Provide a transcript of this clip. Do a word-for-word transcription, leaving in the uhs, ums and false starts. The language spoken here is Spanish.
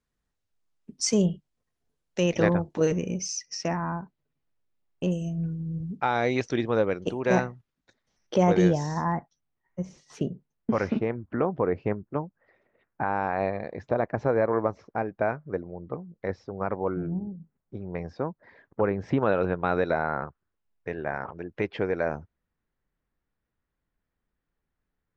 Sí, Claro. pero puedes, o sea, em, Ahí es turismo de ¿qué, qué ha- aventura. qué Puedes, haría? Es- Sí, por ejemplo, por ejemplo, ah, está la casa de árbol más alta del mundo. Es un árbol mm, inmenso, por encima de los demás de la, de la, del techo de la,